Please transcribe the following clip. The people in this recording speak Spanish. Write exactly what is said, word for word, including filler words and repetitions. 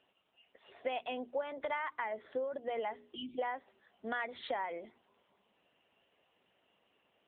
Se encuentra al sur de las Islas Marshall.